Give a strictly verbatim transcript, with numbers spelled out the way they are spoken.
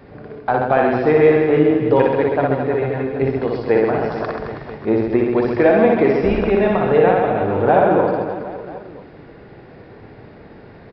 Al parecer él domina perfectamente bien estos temas. Este, y pues créanme que sí tiene madera para lograrlo.